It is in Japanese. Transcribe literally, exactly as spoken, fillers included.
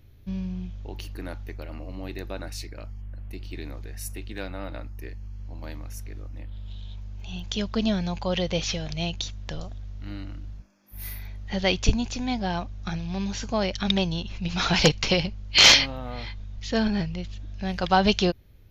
うん、大きくなってからも思い出話ができるので素敵だなぁなんて思いますけどね。ね、記憶には残るでしょうね、きっと。うん、ただいちにちめがあのものすごい雨に見舞われてそうなんです。なんかバーベキュー